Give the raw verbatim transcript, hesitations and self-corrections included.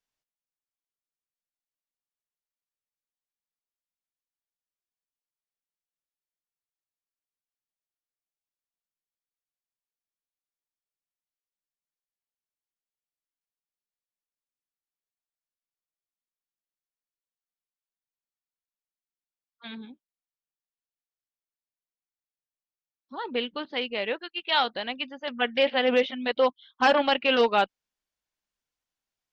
हुँ, हुँ। हाँ, बिल्कुल सही कह रहे हो क्योंकि क्या होता है ना कि जैसे बर्थडे सेलिब्रेशन में तो हर उम्र के लोग आते